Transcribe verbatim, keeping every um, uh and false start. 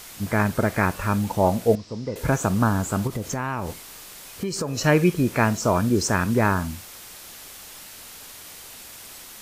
การประกาศธรรมขององค์สมเด็จพระสัมมาสัมพุทธเจ้าที่ทรงใช้วิธีการสอนอยู่สามอย่าง